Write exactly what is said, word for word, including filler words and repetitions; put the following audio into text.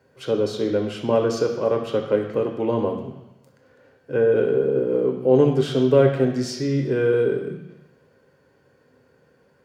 Arapçada söylemiş. Maalesef Arapça kayıtları bulamadım. Ee, onun dışında kendisi e,